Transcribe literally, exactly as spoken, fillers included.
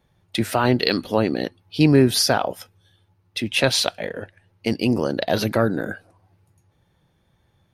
To find employment, he moved south to Cheshire in England as a gardener.